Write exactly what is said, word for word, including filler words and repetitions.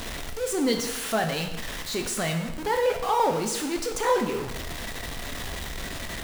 "Isn't it funny," she exclaimed, "that I always forget to tell you?"